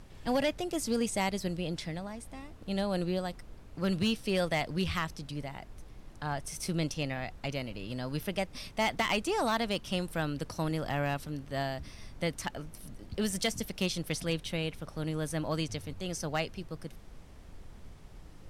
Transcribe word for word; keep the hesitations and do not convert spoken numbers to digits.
And what I think is really sad is when we internalize that, you know, when we're like, when we feel that we have to do that uh, to, to maintain our identity. You know, we forget that the idea, a lot of it came from the colonial era, from the, the t- it was a justification for slave trade, for colonialism, all these different things. So white people could